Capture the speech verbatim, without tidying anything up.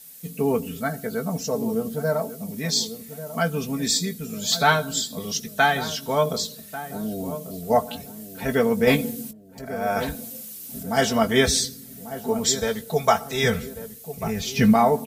de todos, né? Quer dizer, não só do governo federal, como disse, mas dos municípios, dos estados, os hospitais, escolas. O, o O C revelou bem, ah, mais uma vez, como se deve combater este mal